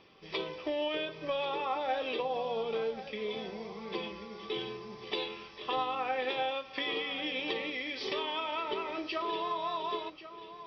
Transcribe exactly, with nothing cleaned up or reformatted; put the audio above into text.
with my Lord and King. I have peace and joy.